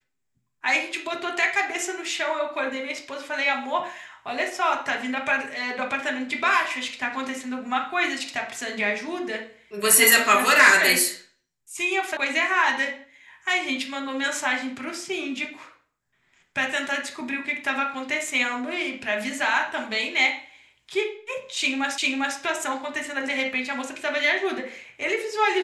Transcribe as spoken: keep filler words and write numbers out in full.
Aí a gente botou até a cabeça no chão. Eu acordei minha esposa e falei, amor, olha só, tá vindo apar- é, do apartamento de baixo. Acho que tá acontecendo alguma coisa, acho que tá precisando de ajuda. Vocês Alguma coisa acontecendo. apavoradas. Sim, eu falei coisa errada. Aí a gente mandou mensagem pro síndico pra tentar descobrir o que que tava acontecendo e pra avisar também, né? Que tinha uma, tinha uma situação acontecendo ali, de repente a moça precisava de ajuda. Ele visualizou